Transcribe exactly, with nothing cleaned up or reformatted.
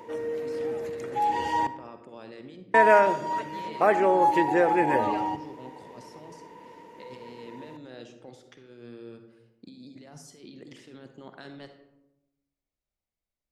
حاجة كديرينها. Et même, je pense que il est assez, il, il fait maintenant un mètre